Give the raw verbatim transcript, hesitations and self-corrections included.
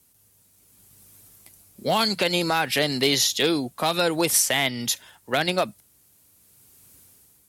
One can imagine this stew covered with sand running up